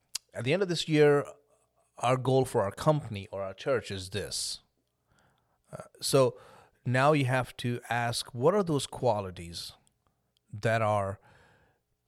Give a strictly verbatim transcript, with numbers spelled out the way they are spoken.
at the end of this year, our goal for our company or our church is this. Uh, so now you have to ask, what are those qualities that are